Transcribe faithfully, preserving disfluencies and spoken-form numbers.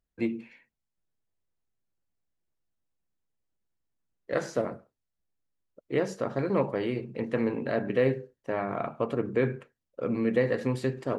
دي. يا اسطى يا اسطى خلينا واقعيين، انت من بدايه آه، فتره بيب، من بدايه ألفين وستة